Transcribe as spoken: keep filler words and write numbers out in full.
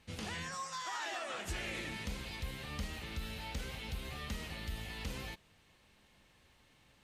And all I ever dreamed.